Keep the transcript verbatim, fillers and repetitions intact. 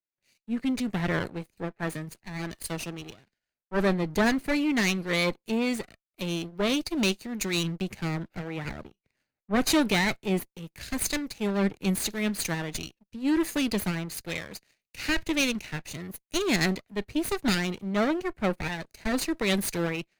You can do better with your presence on social media. Well, then the Done For You nine grid is a way to make your dream become a reality. What you'll get is a custom-tailored Instagram strategy, beautifully designed squares, captivating captions, and the peace of mind knowing your profile tells your brand story